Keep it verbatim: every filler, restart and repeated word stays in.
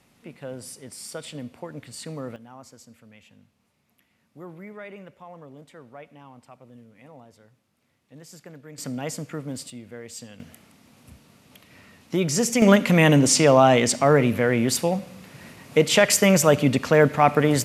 because it's such an important consumer of analysis information. We're rewriting the Polymer linter right now on top of the new analyzer, and this is going to bring some nice improvements to you very soon. The existing lint command in the C L I is already very useful. It checks things like you declared properties